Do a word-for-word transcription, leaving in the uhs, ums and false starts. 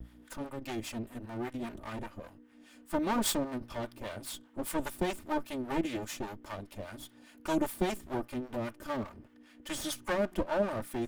congregation in Meridian, Idaho. For more sermon podcasts, or for the Faith Working Radio Show podcast, go to faith working dot com. To subscribe to all our Faith